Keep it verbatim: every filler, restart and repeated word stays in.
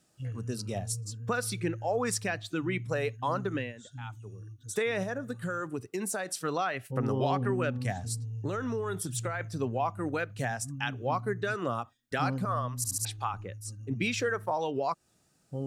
with his guests. Plus, you can always catch the replay on demand afterward. Stay ahead of the curve with Insights for Life from the Walker Webcast. Learn more and subscribe to the Walker Webcast at walker dunlop dot com slash pockets. And be sure to follow Walker